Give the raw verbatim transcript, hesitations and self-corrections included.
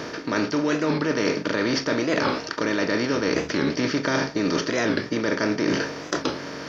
Mantuvo el nombre de Revista Minera, con el añadido de científica, industrial y mercantil.